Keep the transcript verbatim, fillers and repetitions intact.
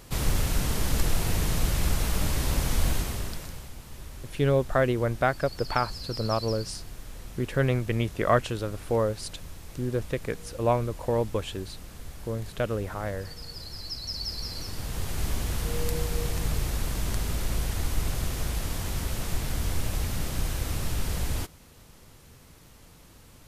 The funeral party went back up the path to the Nautilus, returning beneath the arches of the forest, through the thickets, along the coral bushes, going steadily higher.